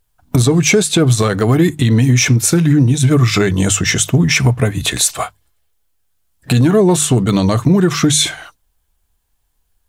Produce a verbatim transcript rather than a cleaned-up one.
За участие в заговоре, имеющем целью низвержение существующего правительства. Генерал, особенно нахмурившись,